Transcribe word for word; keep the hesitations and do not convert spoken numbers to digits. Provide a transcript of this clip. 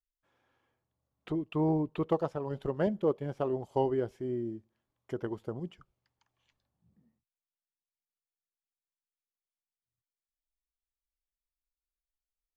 ¿Tú, tú, tú tocas algún instrumento o tienes algún hobby así que te guste mucho?